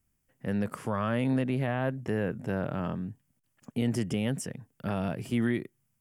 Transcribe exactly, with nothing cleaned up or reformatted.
and the crying that he had, the the um, into dancing. Uh, he re-